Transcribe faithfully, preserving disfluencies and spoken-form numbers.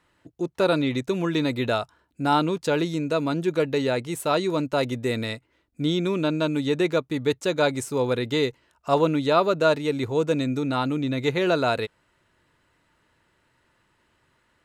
ಉತ್ತರ ನೀಡಿತು ಮುಳ್ಳಿನ ಗಿಡ ನಾನು ಚಳಿಯಿಂದ ಮಂಜುಗಡ್ಡೆಯಾಗಿ ಸಾಯುವಂತಾಗಿದ್ದೇನೆ ನೀನು ನನ್ನನ್ನು ಎದೆಗಪ್ಪಿ ಬೆಚ್ಚಗಾಗಿಸುವವರೆಗೆ ಅವನು ಯಾವ ದಾರಿಯಲ್ಲಿ ಹೋದನೆಂದು ನಾನು ನಿನಗೆ ಹೇಳಲಾರೆ